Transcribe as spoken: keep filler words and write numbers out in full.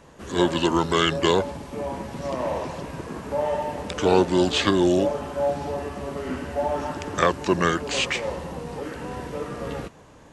over the remainder. Carville's Hill at the next.